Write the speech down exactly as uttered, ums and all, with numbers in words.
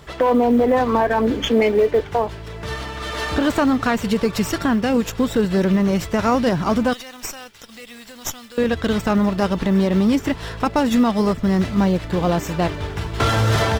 То мен деле майрам чимели деп калып. Кыргызстандын кайсы жетекчиси кандай учкул сөздөрү менен эсте калды? Алдыдагы жарым сааттык берүүдөн ошондой эле Кыргызстандын мурдагы премьер-министри Апаз Жумагулов менен маектүү каласыздар.